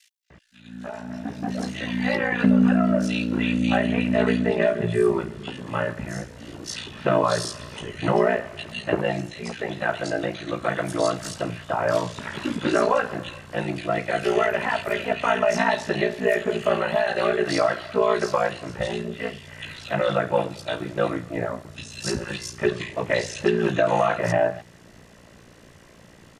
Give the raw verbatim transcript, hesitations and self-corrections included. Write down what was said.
See, I hate everything having to do with my appearance. So I ignore it, and then these things happen that make it look like I'm going for some style. But I wasn't. And like, I've been wearing a hat, but I can't find my hats. And yesterday I couldn't find my hat. I went to the art store to buy some pens and shit. And I was like, well, at least nobody, you know, this is, okay, this is a double lock hat.